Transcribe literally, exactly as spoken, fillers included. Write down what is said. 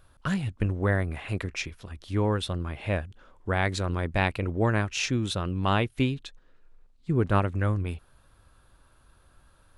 I had been wearing a handkerchief like yours on my head, rags on my back, and worn-out shoes on my feet. You would not have known me.